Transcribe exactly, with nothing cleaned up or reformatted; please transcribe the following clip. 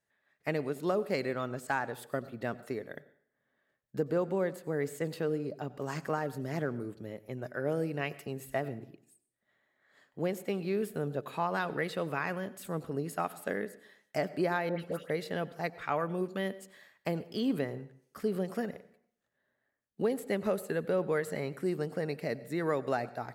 and it was located on the side of Scrumpy Dump Theater. The billboards were essentially a Black Lives Matter movement in the early nineteen seventies. Winston used them to call out racial violence from police officers, F B I infiltration of Black Power movements, and even Cleveland Clinic. Winston posted a billboard saying Cleveland Clinic had zero Black doctors.